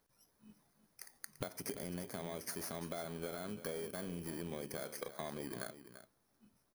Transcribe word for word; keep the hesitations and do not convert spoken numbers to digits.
وقتی که عینکم از چشام برمی‌دارم دقیقاً اینجوری محیط اطرافم می‌بینم.